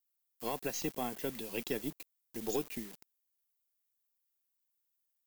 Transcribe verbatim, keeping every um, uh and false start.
remplacé par un club de Reykjavik, le Brottur.